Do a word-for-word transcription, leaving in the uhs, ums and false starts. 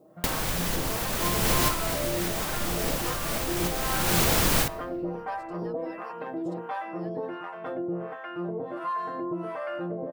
ಅಷ್ಟೆಲ್ಲ ಮಾಡ್ದೆ,